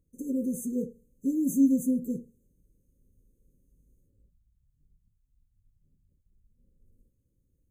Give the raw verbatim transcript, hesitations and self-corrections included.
いかがですが、よろしいでしょうか。